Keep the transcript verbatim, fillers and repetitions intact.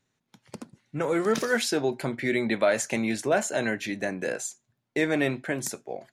No irreversible computing device can use less energy than this, even in principle.